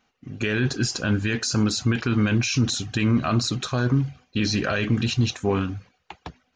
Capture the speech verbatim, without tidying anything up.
Geld ist ein wirksames Mittel, Menschen zu Dingen anzutreiben, die sie eigentlich nicht wollen.